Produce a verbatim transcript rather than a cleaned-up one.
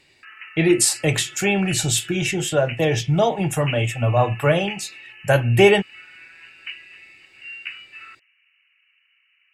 It is extremely suspicious that there is no information about brains that didn't